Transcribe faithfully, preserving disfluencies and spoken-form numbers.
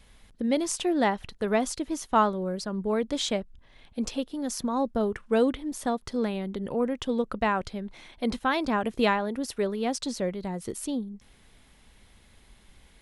The minister left the rest of his followers on board the ship, and taking a small boat rowed himself to land in order to look about him and to find out if the island was really as deserted as it seemed.